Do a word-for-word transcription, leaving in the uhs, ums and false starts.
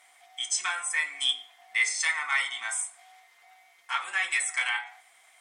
いちばん線に列車が参ります。危ないですから